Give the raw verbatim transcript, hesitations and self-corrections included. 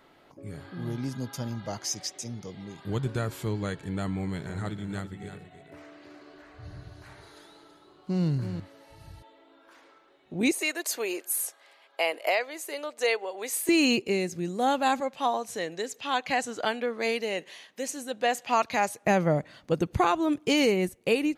Yeah. We released No Turning Back sixteenth of May. What did that feel like in that moment, and how did you navigate it? Hmm. We see the tweets, and every single day what we see is we love Afropolitan. This podcast is underrated. This is the best podcast ever. But the problem is eighty